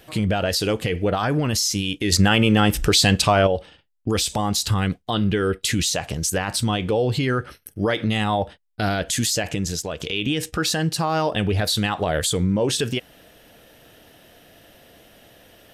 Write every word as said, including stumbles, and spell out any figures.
Talking about, I said, okay, what I want to see is ninety-ninth percentile response time under two seconds. That's my goal here. Right now, uh, two seconds is like eightieth percentile, and we have some outliers. So most of the